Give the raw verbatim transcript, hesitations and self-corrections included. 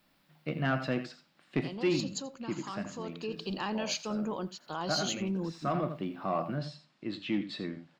It now takes fifteen Der nächste Zug nach Frankfurt geht in einer Stunde und dreißig Minuten. Some of the hardness is due to